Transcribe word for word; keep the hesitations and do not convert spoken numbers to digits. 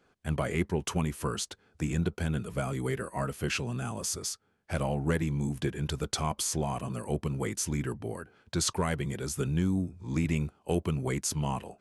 and by April twenty-first, the independent evaluator Artificial Analysis had already moved it into the top slot on their open weights leaderboard, describing it as the new leading open weights model.